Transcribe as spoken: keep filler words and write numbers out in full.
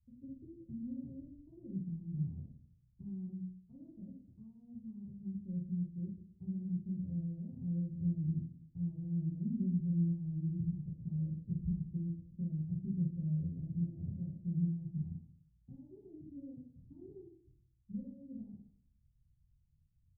Thank you, and it was funny finding out. Um, I'll go first. I had inspiration this week. As I mentioned earlier, I was in uh, Wyoming, visiting Wyoming Catholic College this past week for a future story that I'm going to write for America. And I went into it kind of worried about